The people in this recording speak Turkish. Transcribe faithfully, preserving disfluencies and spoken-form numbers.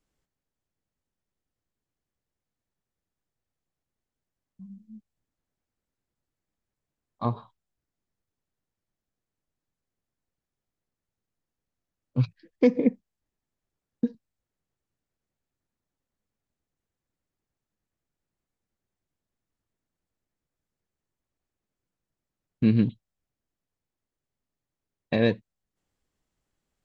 Ah. Hı hı. Evet.